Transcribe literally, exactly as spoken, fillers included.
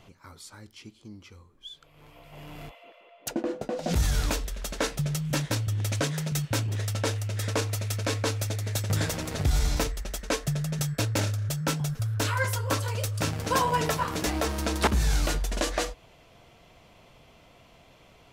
outside Chicken Joe's. Harrison, what are you? Go away,